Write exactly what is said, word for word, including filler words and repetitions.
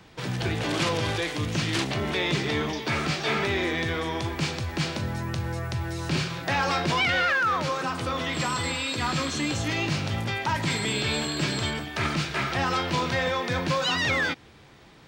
Triturou, deglutiu, comeu, comeu. Ela comeu meu coração de galinha no xixi, é de mim. Ela comeu meu coração de...